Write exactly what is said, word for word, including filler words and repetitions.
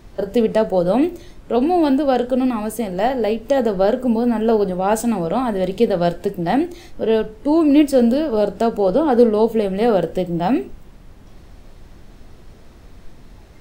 வறுத்து விட்டால் போதும். ரொம்ப வந்து வறுக்கணும்னு அவசியம் இல்லை. லைட்டாக அதை வறுக்கும்போது நல்லா கொஞ்சம் வாசனை வரும். அது வரைக்கும் இதை வறுத்துக்குங்க. ஒரு டூ மினிட்ஸ் வந்து வறுத்தா போதும். அது லோ ஃப்ளேம்லேயே வறுத்துக்குங்க.